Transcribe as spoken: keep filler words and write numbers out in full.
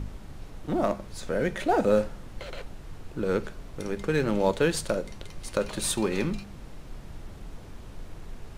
Well, it's very clever. Look, when we put it in water, it start, start to swim.